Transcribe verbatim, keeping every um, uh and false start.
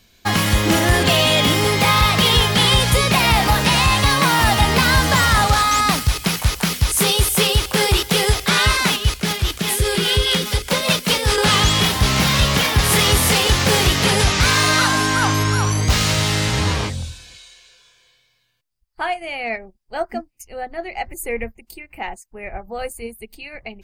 Hi there! Welcome to another episode of The Curecast, where our voice is the cure and